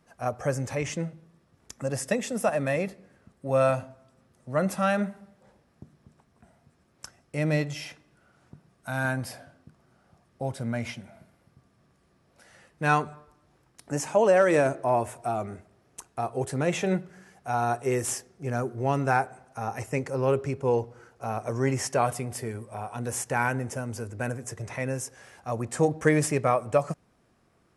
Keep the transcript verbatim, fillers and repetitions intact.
uh, presentation, the distinctions that I made were runtime, image, and automation. Now, this whole area of um, uh, automation uh, is, you know, one that uh, I think a lot of people uh, are really starting to uh, understand in terms of the benefits of containers. Uh, we talked previously about Docker.